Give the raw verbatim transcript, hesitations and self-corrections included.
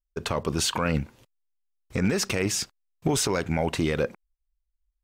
at the top of the screen. In this case, we'll select Multi-Edit.